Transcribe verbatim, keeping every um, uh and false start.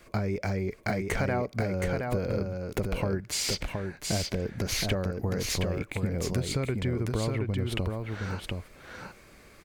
I I, I, I cut I, out the I cut out the, the, the parts the parts at the the start the, where the it's start like where you know this is how to do the browser window stuff.